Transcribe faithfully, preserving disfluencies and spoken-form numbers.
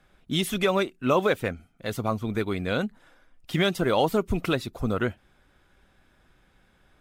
이수경의 러브 에프엠에서 방송되고 있는 김현철의 어설픈 클래식 코너를